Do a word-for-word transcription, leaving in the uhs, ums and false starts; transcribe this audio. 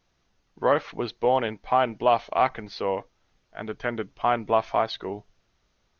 Roaf was born in Pine Bluff, Arkansas, and attended Pine Bluff High School.